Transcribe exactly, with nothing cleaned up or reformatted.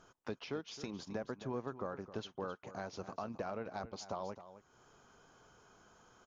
The Church seems never to have regarded this work as of undoubted apostolic